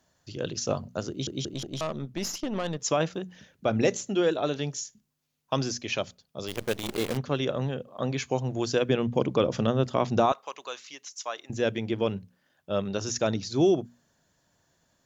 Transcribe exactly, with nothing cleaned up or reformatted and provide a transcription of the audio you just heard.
ich ehrlich sagen. Also ich, ich, ich, ich habe ein bisschen meine Zweifel. Beim letzten Duell allerdings haben sie es geschafft. Also ich habe ja die E M-Quali ange, angesprochen, wo Serbien und Portugal aufeinander trafen. Da hat Portugal vier zu zwei in Serbien gewonnen. Ähm, das ist gar nicht so